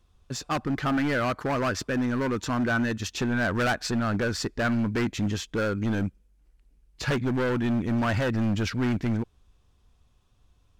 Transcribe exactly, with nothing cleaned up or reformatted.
It's up and coming here. I quite like spending a lot of time down there, just chilling out, relaxing. I go sit down on the beach and just, uh, you know, take the world in, in my head and just read things.